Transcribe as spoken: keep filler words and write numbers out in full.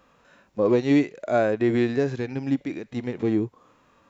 but when you uh they will just randomly pick a teammate for you